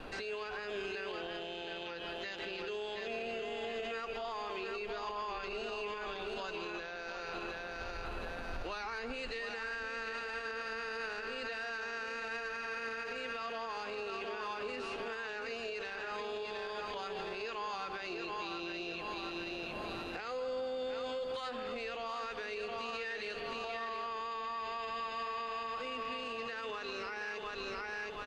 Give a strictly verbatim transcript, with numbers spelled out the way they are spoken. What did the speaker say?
وأمنا واتخذوا من مقام إبراهيم مصلى وعهدنا إلى إبراهيم وإسماعيل أن طهرا بيتي أن طهرا بيتي للطائفين والعاكفين